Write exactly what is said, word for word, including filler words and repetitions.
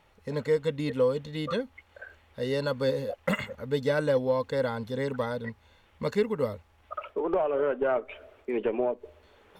ene ke ke dit lo dit ayena be be jale wo ke ran jerer baden makir gudwal gudwal ya jak ni jamot